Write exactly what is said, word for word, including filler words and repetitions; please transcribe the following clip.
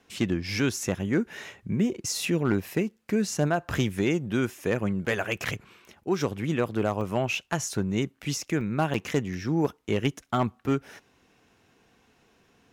de jeu sérieux, mais sur le fait que ça m'a privé de faire une belle récré. Aujourd'hui, l'heure de la revanche a sonné puisque ma récré du jour hérite un peu